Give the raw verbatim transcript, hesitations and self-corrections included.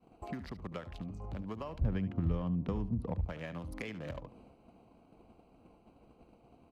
future production, and without having to learn dozens of piano scale layouts.